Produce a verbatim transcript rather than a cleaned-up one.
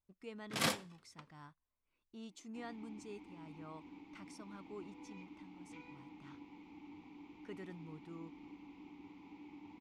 꽤 많은 교회 목사가 이 중요한 문제에 대하여 각성하고 있지 못한 것을 보았다. 그들은 모두